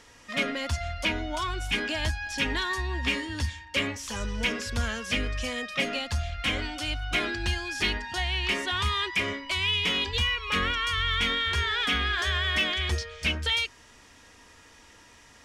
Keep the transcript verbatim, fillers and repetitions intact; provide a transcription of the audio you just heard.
met who wants to get to know you. In someone's smiles you can't forget. And if the music plays on in your mind, take